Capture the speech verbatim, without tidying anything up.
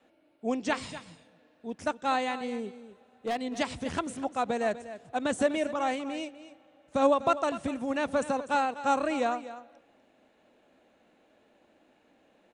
ونجح وتلقى يعني يعني نجح في خمس مقابلات. أما سمير إبراهيمي فهو بطل في المنافسة القارية.